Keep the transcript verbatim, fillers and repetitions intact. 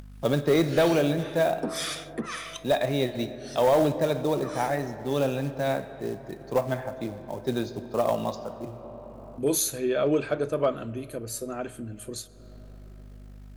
طب انت ايه الدولة اللي انت لا هي دي، او اول ثلاث دول انت عايز الدول اللي انت تروح منحة فيهم او تدرس دكتوراه او ماستر فيهم؟ بص، هي اول حاجة طبعا امريكا، بس انا عارف ان الفرصة